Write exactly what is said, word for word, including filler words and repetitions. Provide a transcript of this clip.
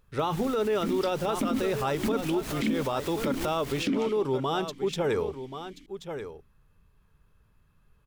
રાહુલ અને અનુરાધા સાથે હાઇપરલૂપ વિશે વાતો કરતા વિષ્ણુનો રોમાંચ ઉછળ્યો રોમાંચ ઉછળ્યો